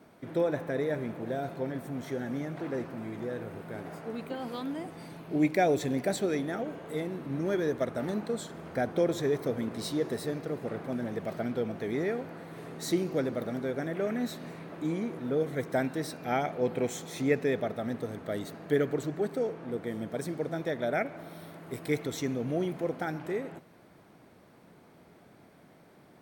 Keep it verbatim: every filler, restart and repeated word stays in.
Y todas las tareas vinculadas con el funcionamiento y la disponibilidad de los locales. ¿Ubicados dónde? Ubicados, en el caso de INAU, en nueve departamentos, catorce de estos veintisiete centros corresponden al departamento de Montevideo, cinco al departamento de Canelones y los restantes a otros siete departamentos del país. Pero por supuesto, lo que me parece importante aclarar es que esto, siendo muy importante,